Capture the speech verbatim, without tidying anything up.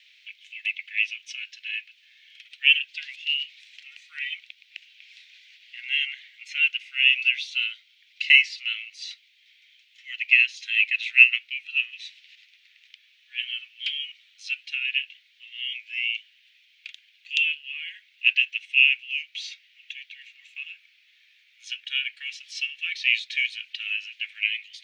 like forty degrees outside today, but ran it through a hole in the frame. And then inside the frame there's uh, case mounts for the gas tank. I just ran it up over those. Ran it along, zip tied it along the coil wire. I did the five loops, one, two, three, four, five. Zip tied across itself. I actually used two zip ties at different angles.